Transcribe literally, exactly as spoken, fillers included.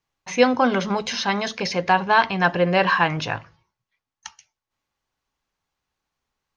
Con los muchos años que se tarda en aprender hanja.